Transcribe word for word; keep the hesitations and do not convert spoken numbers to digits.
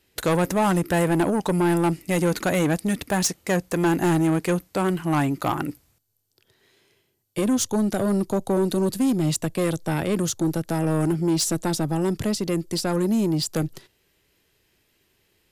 jotka ovat vaalipäivänä ulkomailla ja jotka eivät nyt pääse käyttämään äänioikeuttaan lainkaan. Eduskunta on kokoontunut viimeistä kertaa Eduskuntataloon, missä tasavallan presidentti Sauli Niinistö